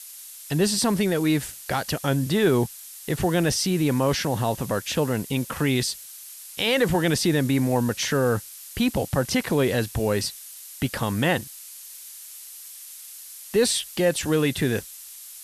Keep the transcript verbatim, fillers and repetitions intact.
And this is something that we've got to undo if we're going to see the emotional health of our children increase, and if we're going to see them be more mature people, particularly as boys become men. This gets really to the